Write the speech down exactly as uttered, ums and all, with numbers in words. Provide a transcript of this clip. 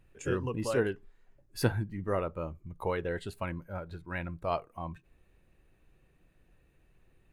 True. It looked he like. started. So you brought up uh, McCoy there. It's just funny, uh, just random thought. Um,